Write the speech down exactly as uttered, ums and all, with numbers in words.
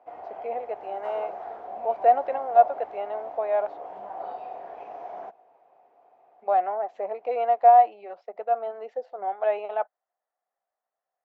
Así que es el que tiene... Ustedes no tienen un gato que tiene un collar azul. Bueno, ese es el que viene acá y yo sé que también dice su nombre ahí en la